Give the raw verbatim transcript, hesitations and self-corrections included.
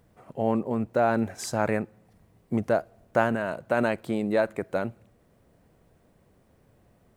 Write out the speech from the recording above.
on, on tämän sarjan, mitä tänään, tänäänkin jatketaan.